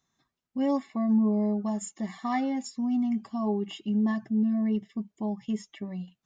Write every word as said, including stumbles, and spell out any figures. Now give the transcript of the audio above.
Wilford Moore was the highest winning coach in McMurry football history.